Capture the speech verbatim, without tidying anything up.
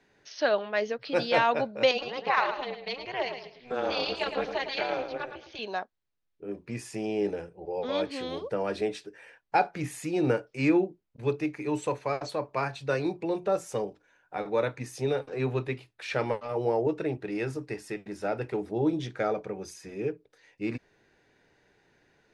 São, mas eu queria algo bem legal, sabe? Bem grande. Não, Sim, eu você vai gostaria de uma ficar. piscina. Piscina, ótimo. Uhum. Então a gente. A piscina, eu vou ter que. Eu só faço a parte da implantação. Agora a piscina, eu vou ter que chamar uma outra empresa terceirizada que eu vou indicá-la para você.